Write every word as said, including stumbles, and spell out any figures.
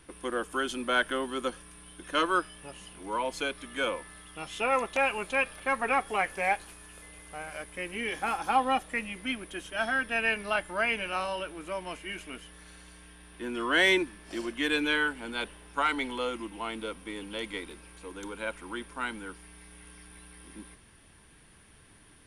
Put our frizzen back over the, the cover, and we're all set to go. Now, sir, with that with that covered up like that, uh, can you how, how rough can you be with this? I heard that in like rain and all, it was almost useless. In the rain, it would get in there, and that priming load would wind up being negated, so they would have to reprime their